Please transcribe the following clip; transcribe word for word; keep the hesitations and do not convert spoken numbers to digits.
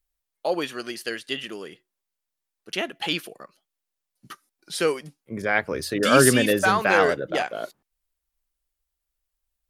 always release theirs digitally, but you had to pay for them. So exactly. So your D C argument is invalid their, about yeah. that.